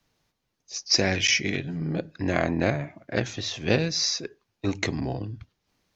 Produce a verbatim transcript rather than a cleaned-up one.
Tettɛecciṛem nneɛneɛ, afesbas, lkemmun.